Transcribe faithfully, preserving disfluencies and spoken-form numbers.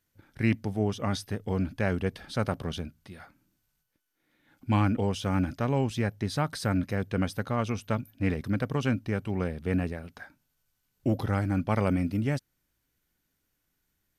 Riippuvuusaste on täydet sata prosenttia. Maan osan talousjätti Saksan käyttämästä kaasusta neljäkymmentä prosenttia tulee Venäjältä. Ukrainan parlamentin jäsen